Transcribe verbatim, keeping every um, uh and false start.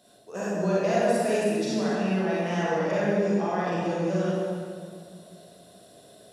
whatever space that you are in right now, wherever you are in your healing